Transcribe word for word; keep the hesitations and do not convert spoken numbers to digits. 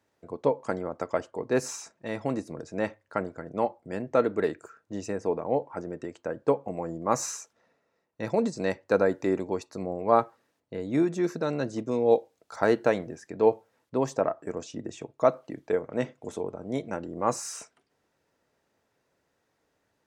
こと蟹和貴彦です、えー、本日もですねカニカニのメンタルブレイク人生相談を始めていきたいと思います、えー、本日ねいただいているご質問は、えー、優柔不断な自分を変えたいんですけどどうしたらよろしいでしょうかっていったようなねご相談になります。